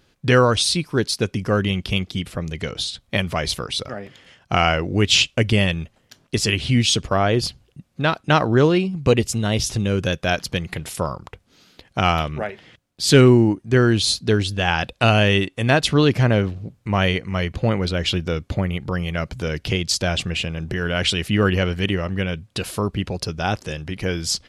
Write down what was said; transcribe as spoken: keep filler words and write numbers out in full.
there are secrets that the Guardian can keep from the Ghost and vice versa. Right. Uh, which, again, is it a huge surprise? Not not really, but it's nice to know that that's been confirmed. Um, right. So there's there's that, uh, and that's really kind of my my point was actually the point bringing up the Cade stash mission and Beard. Actually, if you already have a video, I'm going to defer people to that then, because